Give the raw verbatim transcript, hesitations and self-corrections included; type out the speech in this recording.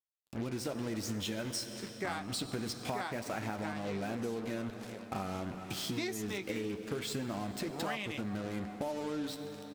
What is up, ladies and gents? Um, so for this podcast, I have on Orlando again. Um, he is a person on TikTok with a million followers.